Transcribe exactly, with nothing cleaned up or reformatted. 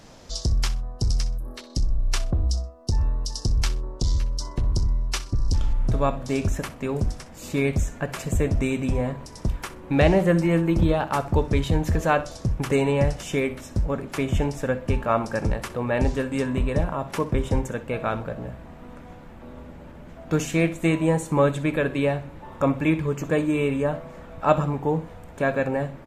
तो आप देख सकते हो शेड्स अच्छे से दे दिए हैं। मैंने जल्दी जल्दी किया, आपको पेशेंस के साथ देने हैं शेड्स और पेशेंस रख के काम करना है। तो मैंने जल्दी जल्दी किया, आपको पेशेंस रख के काम करना है। तो शेड्स दे दिया, स्मर्ज भी कर दिया, कंप्लीट हो चुका है ये एरिया। अब हमको क्या करना है,